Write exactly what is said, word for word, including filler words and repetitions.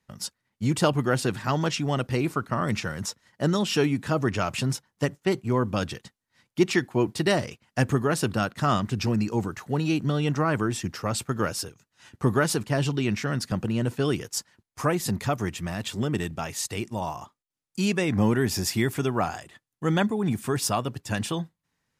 You tell Progressive how much you want to pay for car insurance, and they'll show you coverage options that fit your budget. Get your quote today at Progressive dot com to join the over twenty-eight million drivers who trust Progressive. Progressive Casualty Insurance Company and Affiliates. Price and coverage match limited by state law. eBay Motors is here for the ride. Remember when you first saw the potential?